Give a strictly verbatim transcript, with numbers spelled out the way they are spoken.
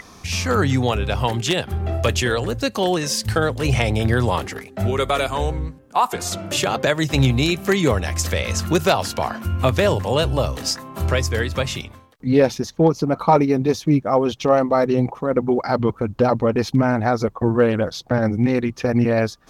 Sure, you wanted a home gym, but your elliptical is currently hanging your laundry. What about a home office? Shop everything you need for your next phase with Valspar. Available at Lowe's. Price varies by Shein. Yes, it's Sports and Macaulay, and this week I was joined by the incredible Abracadabra. This man has a career that spans nearly ten years